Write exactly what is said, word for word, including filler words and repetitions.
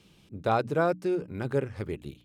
دادرا تہٕ نٔگر ہوےلی